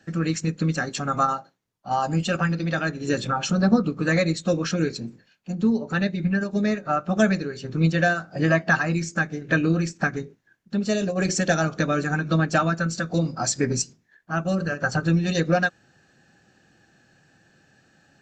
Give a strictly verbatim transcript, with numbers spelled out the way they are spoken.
একটু রিস্ক নিতে তুমি চাইছো না, বা মিউচুয়াল ফান্ডে তুমি টাকা দিতে চাইছো না। আসলে দেখো দুটো জায়গায় রিস্ক তো অবশ্যই রয়েছে, কিন্তু ওখানে বিভিন্ন রকমের প্রকারভেদ রয়েছে। তুমি যেটা যেটা একটা হাই রিস্ক থাকে, একটা লো রিস্ক থাকে, তুমি চাইলে লো রিস্কে টাকা রাখতে পারো, যেখানে তোমার যাওয়ার চান্সটা কম আসবে বেশি। তারপর তাছাড়া তুমি যদি এগুলো না